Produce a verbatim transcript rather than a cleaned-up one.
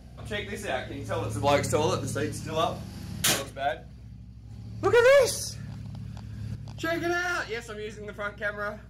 Well, check this out. Can you tell it's the bloke's toilet? The seat's still up. That looks bad. Look at this! Check it out! Yes, I'm using the front camera.